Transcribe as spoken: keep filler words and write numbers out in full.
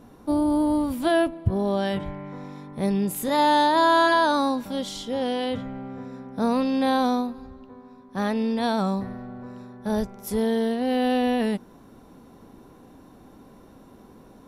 Overboard and self-assured. Oh no, I know a dirt.